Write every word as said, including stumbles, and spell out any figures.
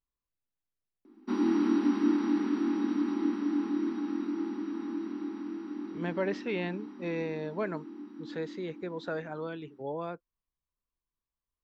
Me parece bien. Eh, bueno, no sé si es que vos sabes algo de Lisboa.